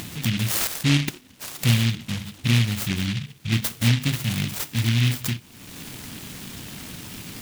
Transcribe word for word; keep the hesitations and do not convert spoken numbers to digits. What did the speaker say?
and the sweet tone of flavorfully, which emphasizes realistic